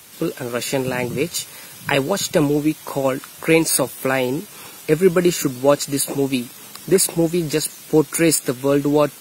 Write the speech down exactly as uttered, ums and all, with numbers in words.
and Russian language. I watched a movie called Cranes of Flame. Everybody should watch this movie. This movie just portrays the World War